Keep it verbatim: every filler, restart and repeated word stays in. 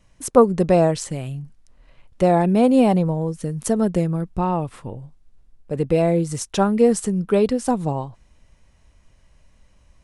spoke the bear, saying, "There are many animals, and some of them are powerful, but the bear is the strongest and greatest of all."